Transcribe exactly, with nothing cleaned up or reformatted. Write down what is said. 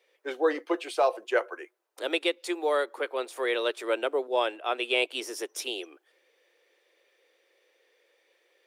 is where you put yourself in jeopardy. Let me get two more quick ones for you to let you run. Number one, on the Yankees as a team.